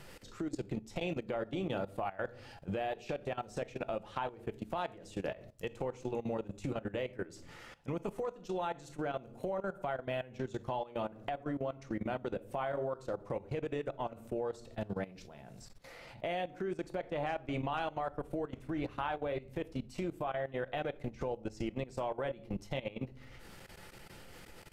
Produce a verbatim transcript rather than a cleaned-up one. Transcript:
Crews have contained the Gardenia fire that shut down a section of Highway fifty-five yesterday. It torched a little more than two hundred acres. And with the fourth of July just around the corner, fire managers are calling on everyone to remember that fireworks are prohibited on forest and rangelands. And crews expect to have the mile marker forty-three Highway fifty-two fire near Emmett controlled this evening. It's already contained.